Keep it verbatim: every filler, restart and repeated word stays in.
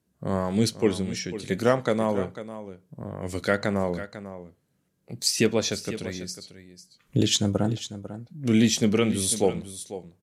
Мы используем Мы еще телеграм-каналы, ВК-каналы, все площадки, все которые, площадки есть. которые есть. Личный бренд. Личный бренд, Личный бренд безусловно. безусловно.